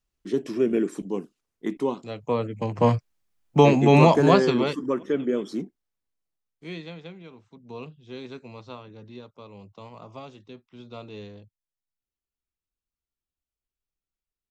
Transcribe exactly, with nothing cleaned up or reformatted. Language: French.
J'ai toujours aimé le football. Et toi? D'accord, je comprends. Bon, Et, et bon toi, moi, quel moi est c'est le vrai. football que tu aimes bien aussi? Oui, j'aime j'aime bien le football. J'ai j'ai commencé à regarder il n'y a pas longtemps. Avant, j'étais plus dans des,